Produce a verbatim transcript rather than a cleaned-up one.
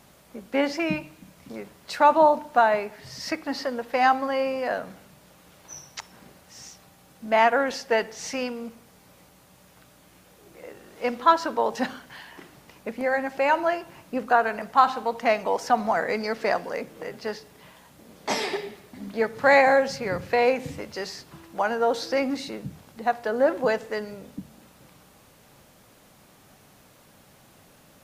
You're busy, you're troubled by sickness in the family, uh, matters that seem impossible to, if you're in a family, you've got an impossible tangle somewhere in your family. It just, your prayers, your faith, it just, one of those things you have to live with, and